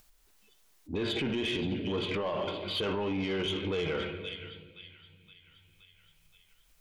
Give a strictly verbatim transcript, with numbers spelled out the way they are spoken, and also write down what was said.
This tradition was dropped several years later.